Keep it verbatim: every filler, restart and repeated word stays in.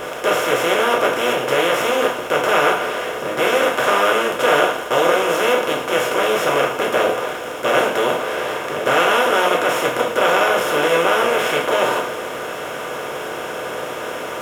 तस्य सेनापति जयसिंह तथा दिलीर खान च औरंगजेब इत्यस्मै समर्पितौ। परन्तु दारा नामकस्य पुत्रः सुलेमान शिकोह